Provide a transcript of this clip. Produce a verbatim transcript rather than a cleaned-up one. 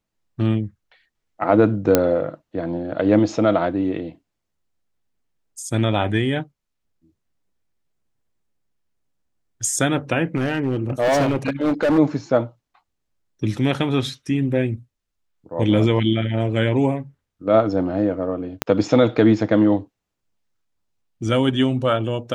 مم. عدد آه، يعني أيام السنة العادية إيه؟ السنة العادية، السنة بتاعتنا يعني، ولا في آه سنة كام تانية؟ يوم كام يوم في السنة؟ ثلاثمية وخمسة وستين باين. برافو ولا زي عليك. ولا غيروها؟ لا زي ما هي غيروا ليه؟ طب السنة الكبيسة كام يوم؟ زود يوم بقى اللي هو